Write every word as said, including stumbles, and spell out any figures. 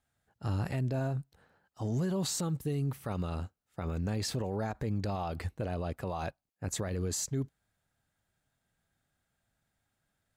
Uh, and uh, a little something from a from a nice little rapping dog that I like a lot. That's right, it was Snoop